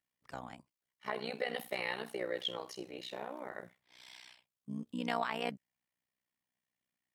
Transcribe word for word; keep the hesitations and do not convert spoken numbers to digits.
going. Had you been a fan of the original T V show, or? You know, I had